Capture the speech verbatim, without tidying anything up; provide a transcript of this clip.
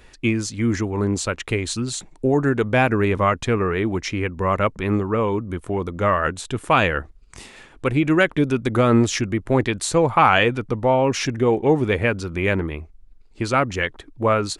is usual in such cases, ordered a battery of artillery which he had brought up in the road before the guards to fire. But he directed that the guns should be pointed so high that the balls should go over the heads of the enemy. His object was